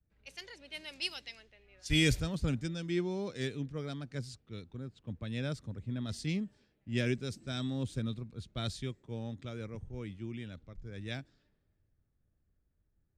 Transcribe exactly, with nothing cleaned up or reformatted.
Están transmitiendo en vivo, tengo entendido. Sí, estamos transmitiendo en vivo eh, un programa que haces con tus compañeras, con Regina Macín, y ahorita estamos en otro espacio con Claudia Rojo y Yuli en la parte de allá.